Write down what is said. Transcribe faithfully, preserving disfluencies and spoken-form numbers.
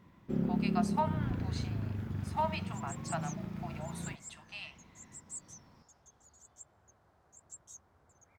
거기가 섬 도시, 섬이 좀 많잖아. 목포, 여수 이쪽이.